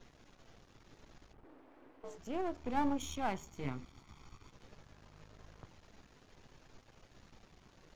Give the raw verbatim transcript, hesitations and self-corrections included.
Сделать прямо счастье.